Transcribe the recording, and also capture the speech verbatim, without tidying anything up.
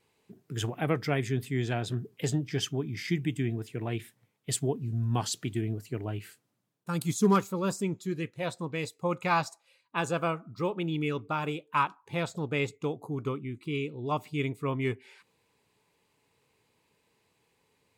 Because whatever drives your enthusiasm isn't just what you should be doing with your life, it's what you must be doing with your life. Thank you so much for listening to the Personal Best podcast. As ever, drop me an email, barry at personal best dot co dot uk. Love hearing from you.